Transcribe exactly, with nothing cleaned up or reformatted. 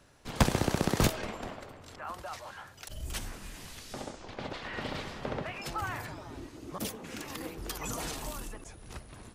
Down that one. Taking fire!